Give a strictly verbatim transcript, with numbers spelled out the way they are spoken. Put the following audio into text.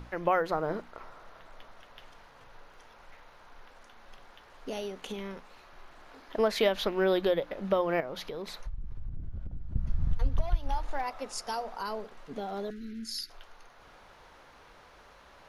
And bars on it. Yeah, you can't. Unless you have some really good bow and arrow skills. I'm going up where I could scout out the other ones.